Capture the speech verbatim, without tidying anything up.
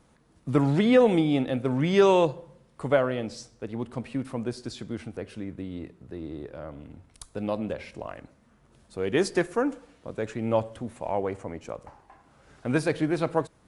The real mean and the real covariance that you would compute from this distribution is actually the, the, um, the non-dashed line. So it is different, but it's actually not too far away from each other. And this actually, this approximation